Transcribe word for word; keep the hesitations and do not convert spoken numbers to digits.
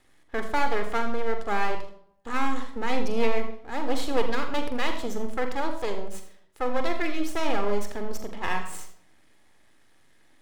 Her father fondly replied, "Ah, my dear, I wish you would not make matches and foretell things, for whatever you say always comes to pass."